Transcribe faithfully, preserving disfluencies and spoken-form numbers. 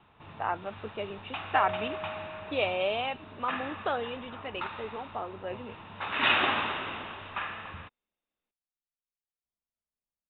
Tava, porque a gente sabe que é uma montanha de diferença João Paulo do Vladimir.